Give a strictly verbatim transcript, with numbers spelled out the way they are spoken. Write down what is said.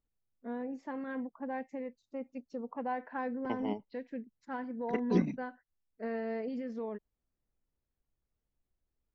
Ee, insanlar bu kadar tereddüt ettikçe, bu kadar Hı hı. kaygılandıkça çocuk sahibi olmakta e, iyice zor.